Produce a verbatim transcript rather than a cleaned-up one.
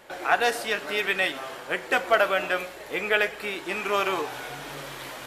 அரசியல் தீர்வினை எட்டப்பட வேண்டும். எங்களுக்கு இன்றொரு